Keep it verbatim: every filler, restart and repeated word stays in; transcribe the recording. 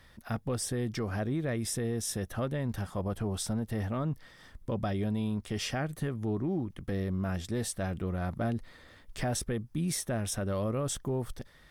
عباس جوهری رئیس ستاد انتخابات استان تهران با بیان این که شرط ورود به مجلس در دور اول کسب بیست درصد آراست گفت